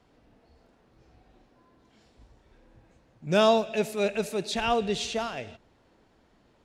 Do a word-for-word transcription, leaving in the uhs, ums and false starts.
Now, if a, if a child is shy,